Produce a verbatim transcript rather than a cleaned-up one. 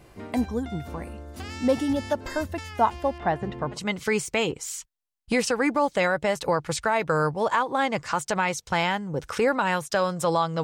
and gluten-free, making it the perfect thoughtful present for judgment-free space. Your Cerebral therapist or prescriber will outline a customized plan with clear milestones along the